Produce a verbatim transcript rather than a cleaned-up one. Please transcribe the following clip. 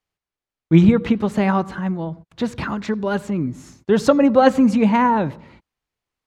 We hear people say all the time, well, just count your blessings. There's so many blessings you have.